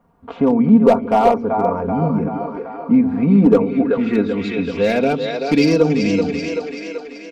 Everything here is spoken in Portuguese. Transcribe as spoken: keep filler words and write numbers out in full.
tinham ido à casa de Maria e viram o que Jesus fizera, creram nele.